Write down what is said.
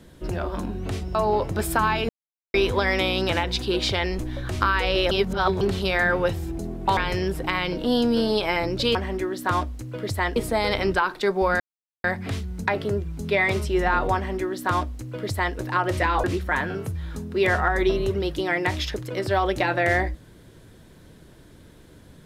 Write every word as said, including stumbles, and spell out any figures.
and go home. So besides great learning and education, I live here with all friends and Amy and Jay, one hundred percent Jason and Doctor Bohr. I can guarantee you that one hundred percent without a doubt we'll be friends. We are already making our next trip to Israel together.